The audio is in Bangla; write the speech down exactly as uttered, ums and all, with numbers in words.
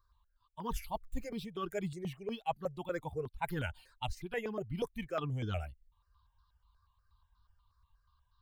আমার সবথেকে বেশি দরকারি জিনিসগুলোই আপনার দোকানে কখনো থাকে না, আর সেটাই আমার বিরক্তির কারণ হয়ে দাঁড়ায়।